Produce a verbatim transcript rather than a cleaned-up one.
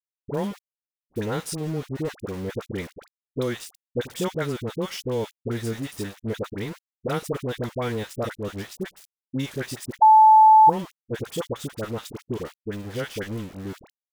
Пром финансовому директору MetaPrint. То есть, это все указывает на то, что производитель MetaPrint, транспортная компания Stark Logistics и их российский Пром — это все, по сути, одна структура, принадлежащая одним людям.